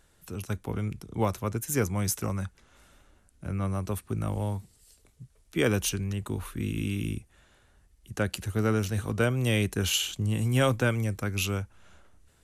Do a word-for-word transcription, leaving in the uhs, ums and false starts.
że tak powiem, łatwa decyzja z mojej strony. No na to wpłynęło wiele czynników i, i takich trochę zależnych ode mnie i też nie, nie ode mnie, także